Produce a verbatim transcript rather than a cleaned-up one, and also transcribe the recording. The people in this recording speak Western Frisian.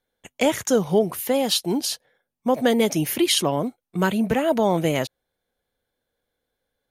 Echte honkfêstens moat men net yn Fryslân, mar yn Brabant wêze.